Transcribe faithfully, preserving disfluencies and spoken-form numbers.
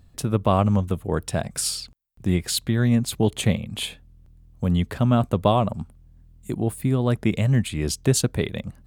to the bottom of the vortex, the experience will change. When you come out the bottom, it will feel like the energy is dissipating,